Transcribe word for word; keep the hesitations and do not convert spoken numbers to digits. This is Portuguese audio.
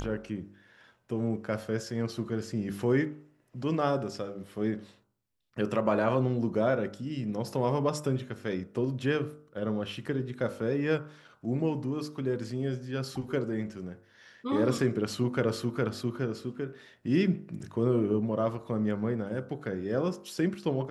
já que tomo café sem açúcar assim. E foi do nada, sabe? Foi. Eu trabalhava num lugar aqui e nós tomava bastante café. E todo dia era uma xícara de café e ia uma ou duas colherzinhas de açúcar dentro, né? E era Uhum. sempre açúcar, açúcar, açúcar, açúcar. E quando eu morava com a minha mãe na época, e ela sempre tomou